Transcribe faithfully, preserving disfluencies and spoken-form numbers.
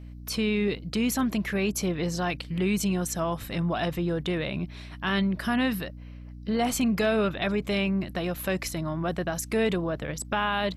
to do something creative is like losing yourself in whatever you're doing and kind of letting go of everything that you're focusing on, whether that's good or whether it's bad.